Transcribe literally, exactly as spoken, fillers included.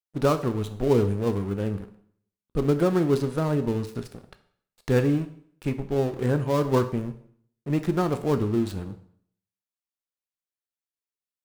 The doctor was boiling over with anger, but Montgomery was a valuable assistant, steady, capable, and hard-working, and he could not afford to lose him.